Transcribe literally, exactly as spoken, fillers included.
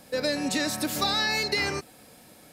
Living just to find him.